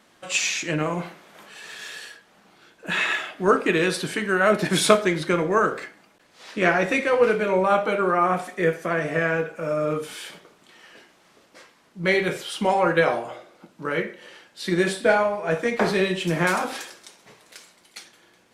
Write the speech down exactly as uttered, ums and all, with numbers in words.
you know, work it is to figure out if something's going to work. Yeah, I think I would have been a lot better off if I had of made a smaller dowel, right? See, this dowel I think is an inch and a half.